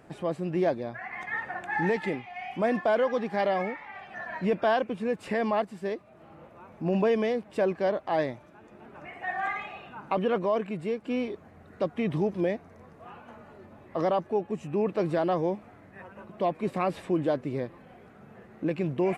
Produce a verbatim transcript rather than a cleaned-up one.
आश्वासन दिया गया। लेकिन मैं इन पैरों को दिखा रहा हूँ, ये पैर पिछले छह मार्च से मुंबई में चलकर आए। अब ज़रा गौर कीजिए कि तपती धूप में अगर आपको कुछ दूर तक जाना हो तो आपकी सांस फूल जाती है, लेकिन दो